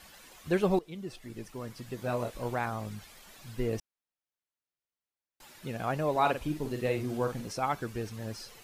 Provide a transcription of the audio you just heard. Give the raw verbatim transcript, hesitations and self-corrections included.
there's a whole industry that's going to develop around this. You know, I know a lot of people today who work in the soccer business